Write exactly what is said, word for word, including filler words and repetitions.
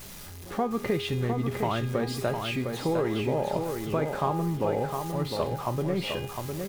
Provocation may be defined by statutory law, by common law, or some combination.